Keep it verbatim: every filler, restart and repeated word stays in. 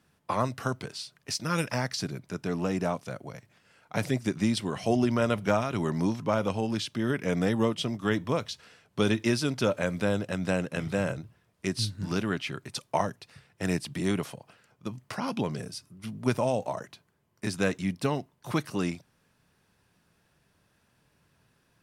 on purpose. It's not an accident that they're laid out that way. I think that these were holy men of God who were moved by the Holy Spirit, and they wrote some great books. But it isn't a and then, and then, and then. It's mm-hmm. literature, it's art, and it's beautiful. The problem is, with all art, is that you don't quickly